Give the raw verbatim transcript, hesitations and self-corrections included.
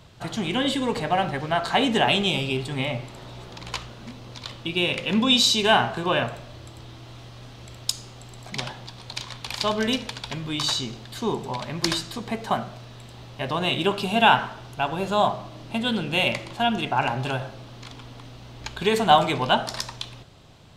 대충 이런 식으로 개발하면 되구나. 가이드라인이에요 이게 일종의. 이게 엠브이씨가 그거예요. 뭐야 서블릿 엠브이씨 이 뭐 엠브이씨 이 패턴, 야 너네 이렇게 해라 라고 해서 해줬는데 사람들이 말을 안 들어요. 그래서 나온 게 뭐다?